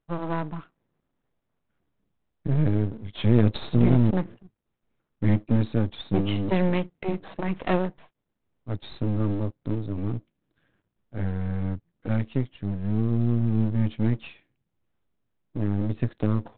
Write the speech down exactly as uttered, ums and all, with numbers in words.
buralarda. Ee, şey açısından Büyütmesi. büyütmesi açısından Yetiştirmek, büyütmek, evet. açısından baktığım zaman ee, erkek çocuğu büyütmek yani bir tık daha